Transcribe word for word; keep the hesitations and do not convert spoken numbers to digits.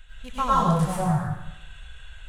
Follow the form.